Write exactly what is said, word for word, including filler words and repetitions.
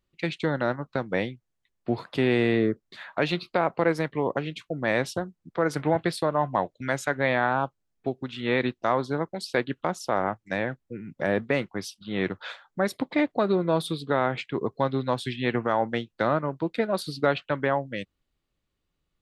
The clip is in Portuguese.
questionando também, porque a gente tá, por exemplo, a gente começa, por exemplo, uma pessoa normal começa a ganhar pouco dinheiro e tal, ela consegue passar, né, com- é, bem com esse dinheiro. Mas por que quando nossos gastos, quando o nosso dinheiro vai aumentando, por que nossos gastos também aumentam?